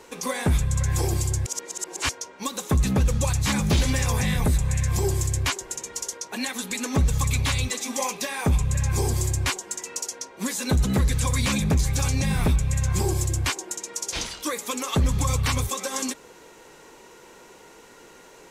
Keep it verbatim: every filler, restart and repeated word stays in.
The ground. Motherfuckers better watch out for the male hounds. I never been the motherfucking gang that you all down. Risen up the purgatory, all you bitches done now. Straight from the underworld, coming for the under.